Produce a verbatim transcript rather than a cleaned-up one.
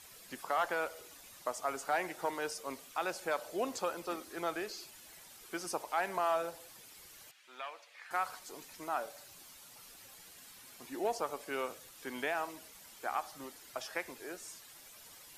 die Frage, was alles reingekommen ist, und alles fährt runter innerlich, bis es auf einmal laut kracht und knallt. Und die Ursache für den Lärm, der absolut erschreckend ist,